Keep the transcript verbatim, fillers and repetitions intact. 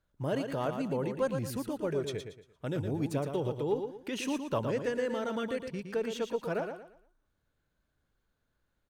મારી કારની બોડી પર લીસોટો પડ્યો છે અને હું વિચારતો હતો કે શું તમે તેને મારા માટે ઠીક કરી શકો ખરા?